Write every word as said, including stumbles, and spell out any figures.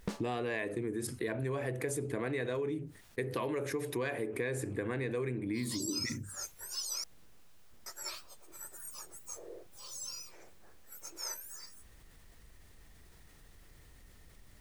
لا لا يعتمد اسم يا ابني، واحد كسب تمانية دوري. انت عمرك شفت واحد كاسب تمانية دوري انجليزي؟